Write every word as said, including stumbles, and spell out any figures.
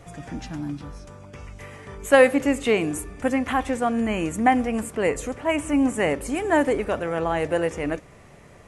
different challenges. So if it is jeans, putting patches on knees, mending splits, replacing zips, you know that you've got the reliability and a